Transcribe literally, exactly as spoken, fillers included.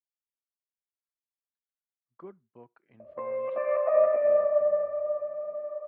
Good book informs what we ought to know.